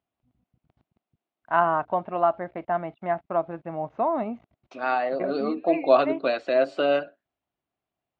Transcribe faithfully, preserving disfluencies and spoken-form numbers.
Ah, controlar perfeitamente minhas próprias emoções? Ah, eu, Eu eu diria concordo isso, hein? com essa. Essa